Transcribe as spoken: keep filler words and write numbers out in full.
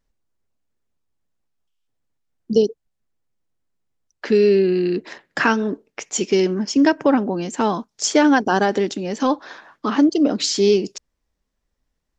네, 그, 강, 그 지금 싱가포르 항공에서 취향한 나라들 중에서 어, 한두 명씩